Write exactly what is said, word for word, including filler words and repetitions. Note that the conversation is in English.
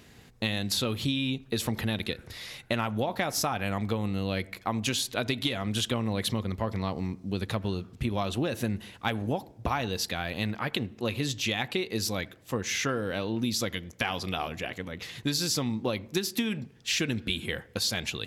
And so he is from Connecticut. And I walk outside and I'm going to like, I'm just, I think, yeah, I'm just going to like smoke in the parking lot with a couple of people I was with. And I walk by this guy and I can, like, his jacket is like, for sure, at least like a thousand dollar jacket. Like, this is some, like, this dude shouldn't be here, essentially.